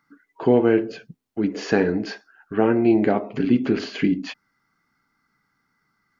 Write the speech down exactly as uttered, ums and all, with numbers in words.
covered with sand, running up the little street.